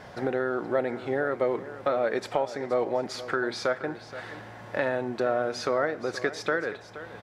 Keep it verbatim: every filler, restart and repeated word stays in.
Transmitter running here, about uh, it's pulsing about once per second, and uh, so all right, let's get started.